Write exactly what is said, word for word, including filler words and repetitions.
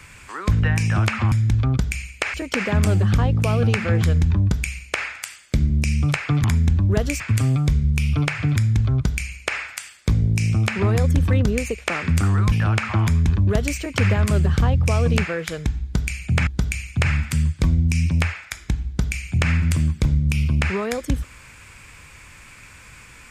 groove den dot com. To download the high-quality version. Register. Royalty-free music from groove dot com. Register to download the high-quality version. Royalty.